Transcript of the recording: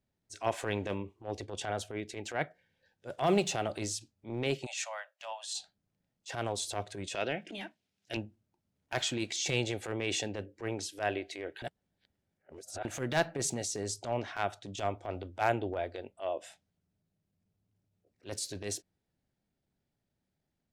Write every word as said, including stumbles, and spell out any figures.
offering them multiple channels for you to interact. But omnichannel is making sure those channels talk to each other yeah. and actually exchange information that brings value to your client. And for that, businesses don't have to jump on the bandwagon of, let's do this.